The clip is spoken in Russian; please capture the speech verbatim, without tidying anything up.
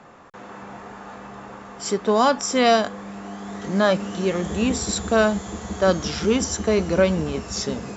ситуация на киргизско таджикской границе